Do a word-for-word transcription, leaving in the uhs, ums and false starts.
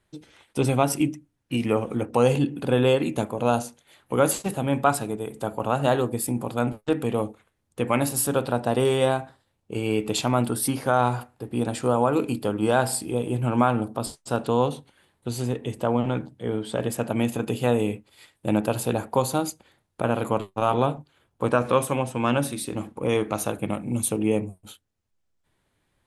Entonces vas y, y lo- los podés releer y te acordás. Porque a veces también pasa que te, te acordás de algo que es importante, pero te pones a hacer otra tarea, eh, te llaman tus hijas, te piden ayuda o algo y te olvidás. Y, y es normal, nos pasa a todos. Entonces eh, está bueno eh, usar esa también estrategia de, de anotarse las cosas para recordarla. Porque ta, todos somos humanos y se nos puede pasar que no nos olvidemos.